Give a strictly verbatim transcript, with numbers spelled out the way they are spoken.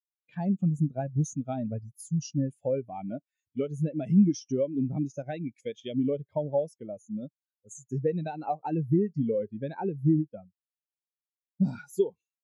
keinen von diesen drei Bussen rein, weil die zu schnell voll waren, ne? Die Leute sind da immer hingestürmt und haben sich da reingequetscht. Die haben die Leute kaum rausgelassen, ne? Das ist, die werden ja dann auch alle wild, die Leute. Die werden ja alle wild dann. So,